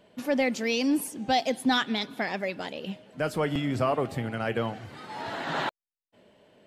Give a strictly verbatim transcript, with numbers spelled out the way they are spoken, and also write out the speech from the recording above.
for their dreams, but it's not meant for everybody. That's why you use auto-tune and I don't.